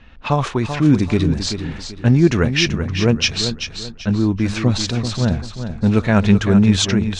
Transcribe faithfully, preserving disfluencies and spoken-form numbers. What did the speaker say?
Halfway through the giddiness, a new direction will wrench us, and we will be thrust elsewhere, and look out into a new street.